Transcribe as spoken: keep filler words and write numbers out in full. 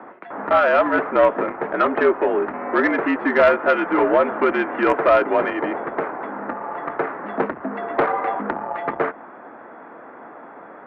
Hi, I'm Rich Nelson. And I'm Joe Foley. We're going to teach you guys how to do a one-footed heel side one eighty.